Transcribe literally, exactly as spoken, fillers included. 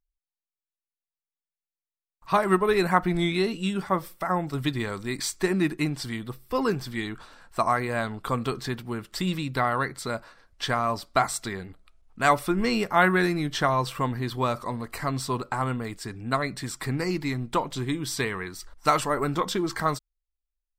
Hi everybody and Happy New Year. You have found the video, the extended interview, the full interview that I um, conducted with T V director Charles Bastian. Now for me, I really knew Charles from his work on the cancelled animated nineties Canadian Doctor Who series. That's right, when Doctor Who was cancelled